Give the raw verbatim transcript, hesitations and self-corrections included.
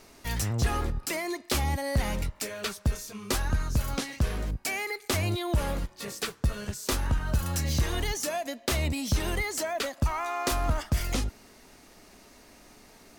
Jump in the Cadillac, girl, let's put some miles on it. Anything you want, just to put a smile on it. You deserve it, baby, you deserve it all.